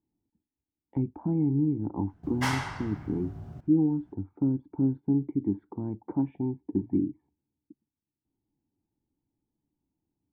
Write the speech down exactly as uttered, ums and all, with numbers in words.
A pioneer of brain surgery, he was the first person to describe Cushing's disease.